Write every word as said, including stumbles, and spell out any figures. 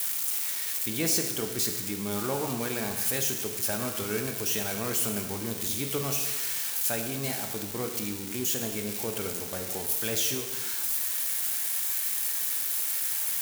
Πηγές της Επιτροπής Επιδημιολόγων μου έλεγαν χθες ότι το πιθανότερο είναι πως η αναγνώριση των εμβολίων της γείτονος θα γίνει από την πρώτη Ιουλίου σε ένα γενικότερο ευρωπαϊκό πλαίσιο,